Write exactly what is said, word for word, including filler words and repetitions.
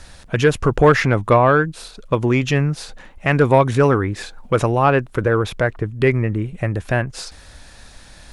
A just proportion of guards, of legions, and of auxiliaries was allotted for their respective dignity and defense.